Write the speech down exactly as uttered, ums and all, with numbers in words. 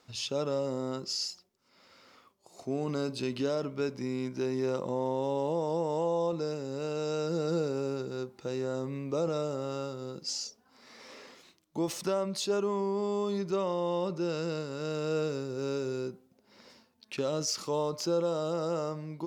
بشر است، خون جگر به دیده آل پیمبر است. گفتم چه روی داده که از خاطرم